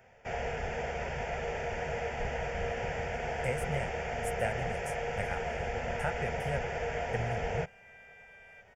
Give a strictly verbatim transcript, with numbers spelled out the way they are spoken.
S เนี่ย steadiness นะครับถ้าเปรียบเทียบเป็นหนู